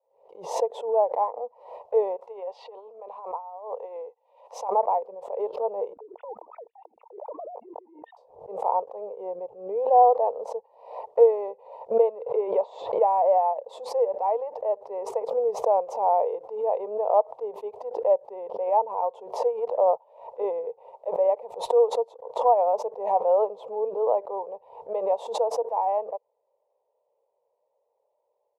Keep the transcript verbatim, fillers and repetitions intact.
i seks uger ad gangen. Øh, det er sjældent, man har meget øh, samarbejde med forældrene. En forandring øh, med den nye læreruddannelse. Øh, men øh, jeg, jeg er, synes, det er dejligt, at øh, statsministeren tager øh, det her emne op. Det er vigtigt, at øh, læreren har autoritet, og øh, hvad jeg kan forstå, så tror jeg også, at det har været en smule nedadgående. Men jeg synes også, at der er en